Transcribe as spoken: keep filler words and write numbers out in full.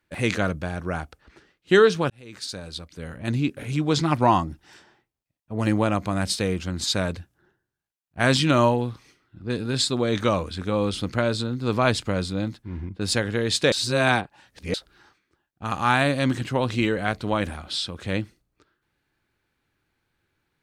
Haig got a bad rap. Here is what Haig says up there, and he, he was not wrong when he went up on that stage and said, as you know, th- this is the way it goes. It goes from the president to the vice president mm-hmm. to the secretary of state. That, yes. uh, I am in control here at the White House, okay?